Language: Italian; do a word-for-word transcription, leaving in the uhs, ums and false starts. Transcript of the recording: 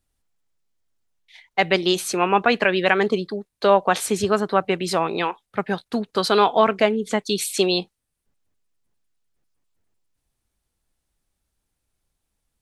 È bellissimo, ma poi trovi veramente di tutto, qualsiasi cosa tu abbia bisogno, proprio tutto, sono organizzatissimi.